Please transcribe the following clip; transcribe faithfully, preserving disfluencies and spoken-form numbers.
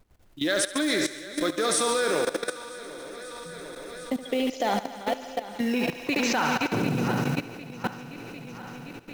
Yes, please, but just a little. Pizza. Pizza.